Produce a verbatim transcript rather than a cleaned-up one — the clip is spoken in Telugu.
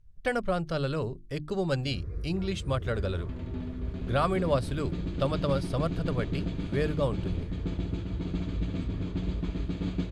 పట్టణ ప్రాంతాలలో ఎక్కువ మంది ఇంగ్లీష్ మాట్లాడగలరు, గ్రామీణవాసులు తమ తమ సమర్థత బట్టి వేరుగా ఉంటుంది.